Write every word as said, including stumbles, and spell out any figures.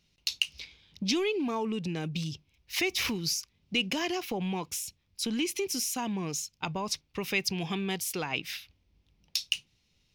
During Maulud Nabi, faithfuls they gather for mosques to listen to sermons about Prophet Muhammad's life.